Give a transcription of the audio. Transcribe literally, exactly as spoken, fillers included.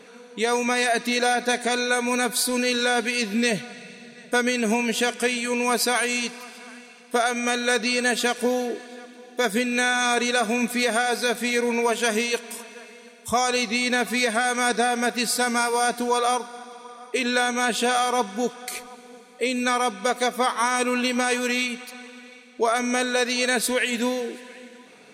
يوم يأتي لا تكلم نفس إلا بإذنه فمنهم شقي وسعيد. فأما الذين شقوا ففي النار لهم فيها زفير وشهيق خالدين فيها ما دامت السماوات والأرض إلا ما شاء ربك إن ربك فعال لما يريد. وأما الذين سعدوا